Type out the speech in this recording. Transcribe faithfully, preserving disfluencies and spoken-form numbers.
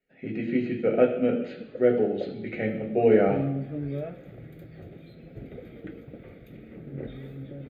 He defeated the Udmurt rebels and became a boyar.